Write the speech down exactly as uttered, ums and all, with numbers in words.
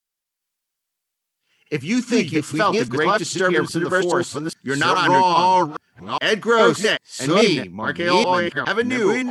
If you think you felt a great disturbance in the force, you're not wrong. Ed Gross and me, Mark Aloy, have a new